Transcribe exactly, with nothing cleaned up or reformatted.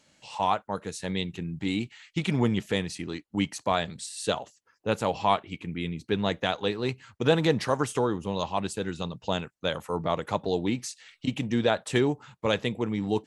hot Marcus Semien can be. He can win you fantasy le- weeks by himself. That's how hot he can be, and he's been like that lately. But then again, Trevor Story was one of the hottest hitters on the planet there for about a couple of weeks. He can do that too. But I think when we look